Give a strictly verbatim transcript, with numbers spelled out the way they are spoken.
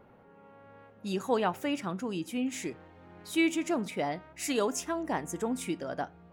以后要非常注意军事，须知政权是由枪杆子中取得的，